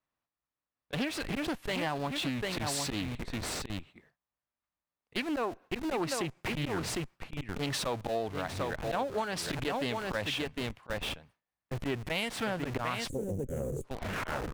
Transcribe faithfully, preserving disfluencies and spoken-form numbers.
Now here's a, here's a thing I want you to see to see here. Even though even though we see Peter we see Peter being so bold right here, I don't want us to get the impression that the advancement of the gospel